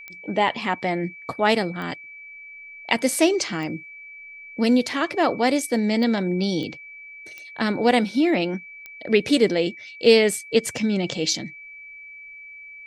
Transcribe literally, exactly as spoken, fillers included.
that happen quite a lot. At the same time, when you talk about what is the minimum need, um, what I'm hearing repeatedly is it's communication.